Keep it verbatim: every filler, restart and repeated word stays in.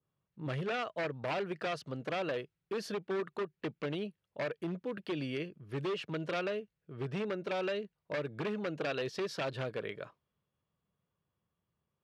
महिला और बाल विकास मंत्रालय इस रिपोर्ट को टिप्पणी और इनपुट के लिए विदेश मंत्रालय, विधि मंत्रालय और गृह मंत्रालय से साझा करेगा।